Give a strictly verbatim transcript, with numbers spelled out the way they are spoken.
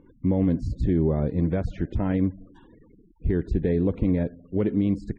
moments to uh, invest your time here today looking at what it means to